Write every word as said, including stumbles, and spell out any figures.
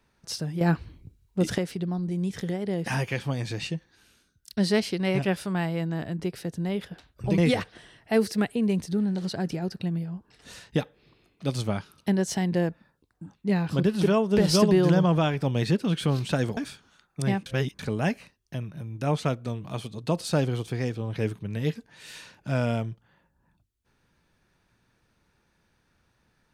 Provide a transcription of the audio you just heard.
Ja, wat ik... geef je de man die niet gereden heeft? Ja, hij krijgt van mij een zesje. Een zesje? Nee, hij ja. krijgt van mij een, een dik vette negen. Om, negen. Ja, hij hoefde maar één ding te doen en dat was uit die auto klimmen, joh. Ja, dat is waar. En dat zijn de ja, goed, Maar dit is wel, dit is wel het dilemma waar ik dan mee zit. Als ik zo'n cijfer geef, dan denk ik twee gelijk. En, en daarom sluit dan, als het, dat het cijfer is wat we geven, dan geef ik hem een negen. Um,